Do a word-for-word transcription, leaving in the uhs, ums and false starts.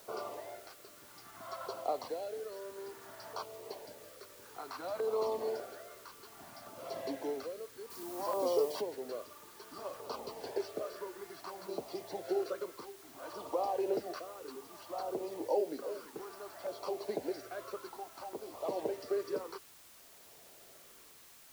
I got it on me. I got it on me. You go run up if you want. What you talking about? Look, it's Spots broke niggas know me. Keep two fools like I'm Kobe. As you riding and you hiding, as you sliding and you owe me. You enough catch cold feet, niggas act up, they call police. I don't make friends, y'all.